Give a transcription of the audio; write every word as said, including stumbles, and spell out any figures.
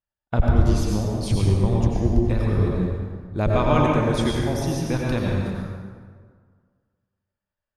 Applaudissements sur les bancs du groupe R E N. La parole est à Monsieur Francis Vercamer.